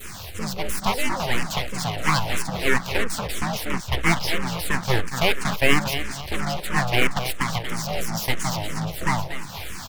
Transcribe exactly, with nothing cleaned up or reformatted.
He's been studying the way chickens are raised and indicates that frozen for actions if you can take advantage can lead to a rate of spreading diseases such as avian flu.